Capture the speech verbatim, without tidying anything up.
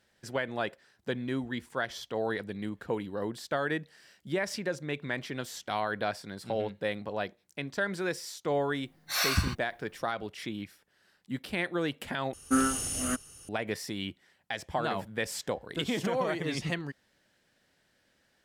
is when like the new refreshed story of the new Cody Rhodes started. Yes, he does make mention of Stardust and his whole mm-hmm. thing, but like in terms of this story facing back to the Tribal Chief, you can't really count Legacy as part no. of this story. The story is I mean? him. Re-